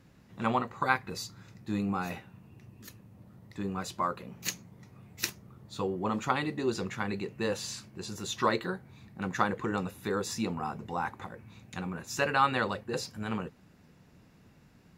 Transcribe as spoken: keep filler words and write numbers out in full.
And I want to practice doing my doing my sparking. So what I'm trying to do is I'm trying to get this, this is the striker, and I'm trying to put it on the ferrocerium rod, the black part. And I'm going to set it on there like this, and then I'm going to